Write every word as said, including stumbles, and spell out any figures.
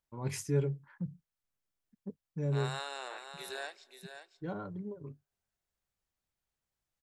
Olmak istiyorum. Yani Ha, güzel, güzel. ya bilmiyorum.